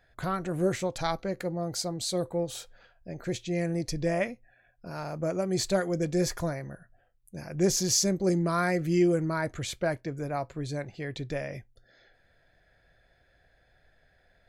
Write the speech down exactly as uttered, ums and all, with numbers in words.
controversial topic among some circles in Christianity today. Uh, but let me start with a disclaimer. Now, this is simply my view and my perspective that I'll present here today.